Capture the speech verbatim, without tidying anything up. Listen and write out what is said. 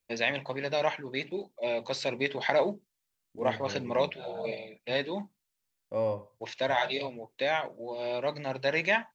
زعيم القبيله ده راح له بيته، كسر بيته وحرقه، وراح واخد مراته واولاده اه وافترى عليهم وبتاع. وراجنر ده رجع